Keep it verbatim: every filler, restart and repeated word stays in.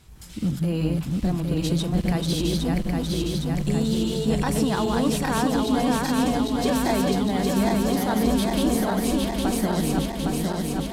É, para motorista de aplicativo, de aplicativo, de aplicativo. E, assim, alguns casos, né, de assédio, né? Não sabemos quem são esses passageiros.